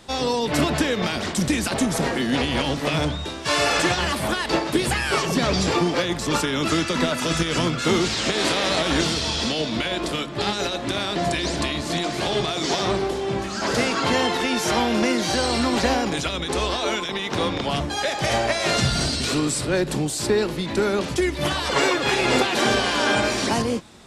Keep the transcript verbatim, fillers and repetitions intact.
Entre tes mains, tous tes atouts sont réunis enfin. Tu as la frappe bizarre. Viens pour exaucer un peu, t'as qu'à frotter un peu mes aïeux. Mon maître Aladdin, tes désirs vont mal loin. Tes caprices sont mes heures n'ont jamais, jamais t'auras un ami comme moi. Hey, hey, hey. Je serai ton serviteur. Tu vas oublier. Allez.